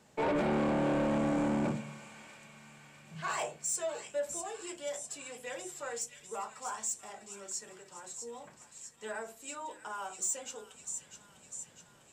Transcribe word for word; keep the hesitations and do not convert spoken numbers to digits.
Hi, so before you get to your very first rock class at New York City Guitar School, there are a few uh, essential